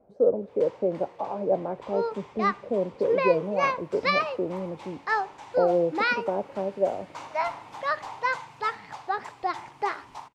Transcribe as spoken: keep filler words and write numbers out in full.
sidder du måske og tænker, åh, jeg magter ikke en bootcamp til i januar i den her tunge energi. Og øh, så kan du bare trække vejret.